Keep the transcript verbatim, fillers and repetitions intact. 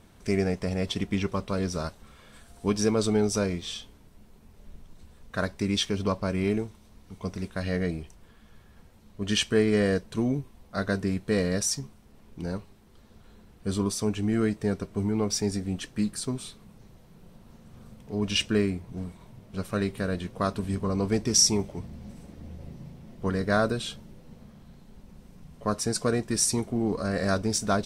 tem ali na internet, ele pediu para atualizar. Vou dizer mais ou menos as características do aparelho enquanto ele carrega aí. O display é True H D I P S, né? Resolução de mil e oitenta por mil novecentos e vinte pixels. O display, já falei que era de quatro vírgula noventa e cinco polegadas. quatrocentos e quarenta e cinco é a densidade